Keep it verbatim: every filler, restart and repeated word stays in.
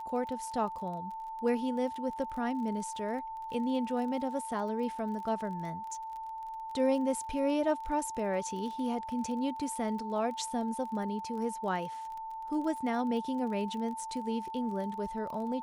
court of Stockholm, where he lived with the Prime Minister in the enjoyment of a salary from the government. During this period of prosperity, he had continued to send large sums of money to his wife, who was now making arrangements to leave England with her only